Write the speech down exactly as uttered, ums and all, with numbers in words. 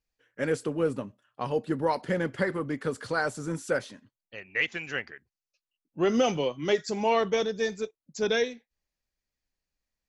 And it's the wisdom. I hope you brought pen and paper because class is in session. And Nathan Drinkard. Remember, make tomorrow better than today.